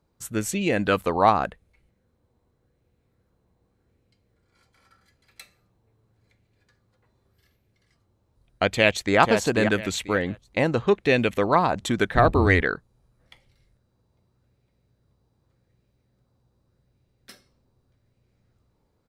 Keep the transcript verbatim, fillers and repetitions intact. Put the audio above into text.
the Z-end of the rod. Attach the opposite end of the spring and the hooked end of the rod to the carburetor.